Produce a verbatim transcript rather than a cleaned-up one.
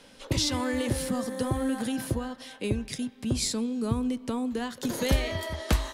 Pêchant l'effort dans le griffoir et une creepy song en étendard qui fait